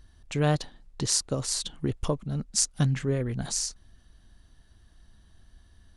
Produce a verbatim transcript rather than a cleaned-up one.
dread, disgust, repugnance, and dreariness.